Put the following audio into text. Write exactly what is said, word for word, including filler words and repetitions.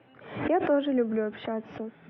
Я тоже люблю общаться.